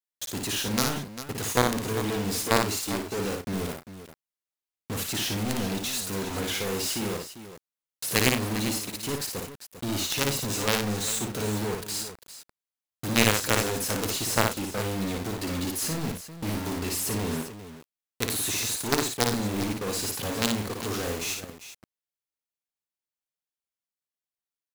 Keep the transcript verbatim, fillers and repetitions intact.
что тишина – это форма проявления слабости и ухода от мира. Но в тишине наличествует большая сила. В старинных буддийских текстах есть часть, называемая Сутрой Лотос. В ней рассказывается об Бодхисаттве по имени Будда медицины или Будда исцеления. Это существо исполнено великого сострадания к окружающим.